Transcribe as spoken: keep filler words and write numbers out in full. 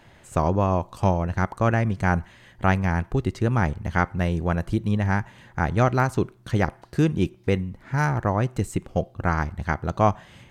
สบคนะครับก็ได้มีการรายงานผู้ติดเชื้อใหม่นะครับในวันอาทิตย์นี้นะฮะยอดล่าสุดขยับขึ้นอีกเป็นห้าร้อยเจ็ดสิบหกรายนะครับแล้วก็